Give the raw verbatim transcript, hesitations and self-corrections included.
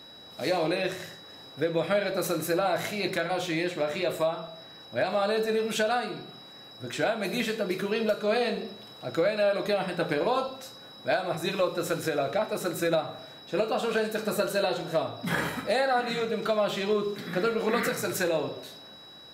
היה הולך ובוחר את הסלסלה הכי יקרה שיש והכי יפה, והיה מעלה את זה לירושלים. וכשהיה מגיש את הביקורים לכהן, הכהן היה לוקח את הפירות והיה מחזיר לו את הסלסלה. קח את הסלסלה, שלא תחשוב שאני צריך את הסלסלה שלך. אין עניות במקום העשירות, הקדוש ברוך הוא לא צריך סלסלאות.